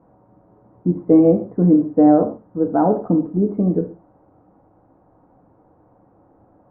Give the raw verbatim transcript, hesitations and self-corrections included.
He said to himself without completing the